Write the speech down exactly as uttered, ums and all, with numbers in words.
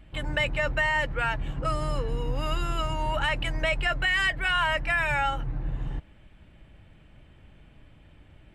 Can make a bad rock. Ooh, I can make a bad rock girl.